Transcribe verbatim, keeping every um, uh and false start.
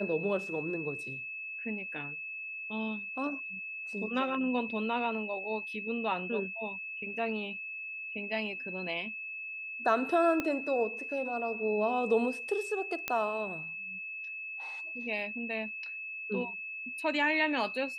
넘어갈 수가 없는 거지. 그니까. 아, 아, 돈 진짜. 나가는 건 돈 나가는 거고, 기분도 안 응. 좋고, 굉장히, 굉장히 그러네. 남편한텐 또 어떻게 말하고, 아, 너무 스트레스 받겠다. 그게, 근데 또 응. 처리하려면 어쩔 수